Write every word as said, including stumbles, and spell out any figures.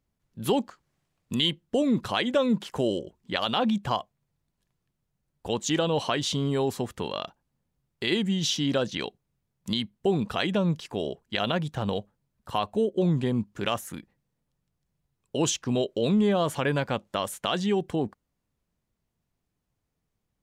続日本怪談機構柳田。こちらの配信用ソフトは エービーシー ラジオ日本怪談機構柳田の過去音源プラス惜しくもオンエアされなかったスタジオトーク